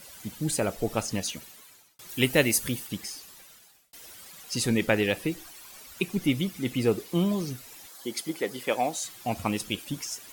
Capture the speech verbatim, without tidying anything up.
qui pousse à la procrastination. L'état d'esprit fixe. Si ce n'est pas déjà fait, écoutez vite l'épisode onze qui explique la différence entre un esprit fixe